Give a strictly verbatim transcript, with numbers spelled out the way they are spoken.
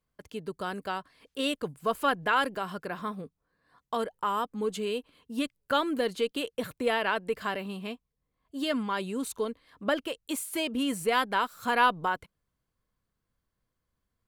کی دکان کا ایک وفادار گاہک رہا ہوں، اور آپ مجھے یہ کم درجے کے اختیارات دکھا رہے ہیں؟ یہ مایوس کن بلکہ اس سے بھی زیادہ خراب بات ہے۔